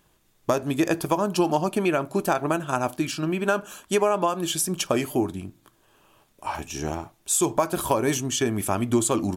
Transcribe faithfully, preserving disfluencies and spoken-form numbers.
بعد میگه اتفاقا جمعه ها که میرم کو تقریبا هر هفته ایشونو میبینم، یه بارم با هم نشستیم چای خوردیم. عجب، صحبت خارج میشه، میفهمی دو سال